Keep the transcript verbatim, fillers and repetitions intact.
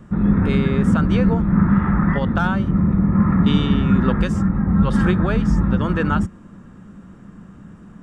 eh, San Diego, Otay y lo que es los freeways, de donde nace